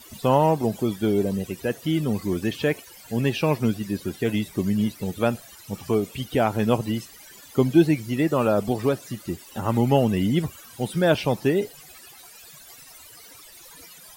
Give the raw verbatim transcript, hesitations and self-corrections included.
ensemble, on cause de l'Amérique latine, on joue aux échecs, on échange nos idées socialistes, communistes, on se vanne entre picards et nordistes, comme deux exilés dans la bourgeoise cité. À un moment, on est ivre, on se met à chanter,